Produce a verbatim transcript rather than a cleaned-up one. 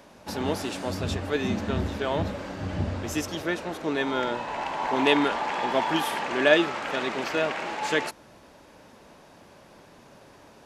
Forcément, c'est, je pense, à chaque fois des expériences différentes. Mais c'est ce qui fait, je pense, qu'on aime, qu'on aime encore plus le live, faire des concerts. Chaque